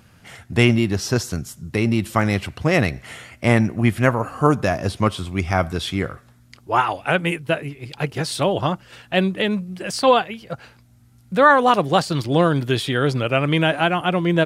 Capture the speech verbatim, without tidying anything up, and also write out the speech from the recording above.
They need assistance. They need financial planning. And we've never heard that as much as we have this year. Wow. I mean, that, I guess so, huh? And and so uh, there are a lot of lessons learned this year, isn't it? And I mean, I, I don't I don't mean that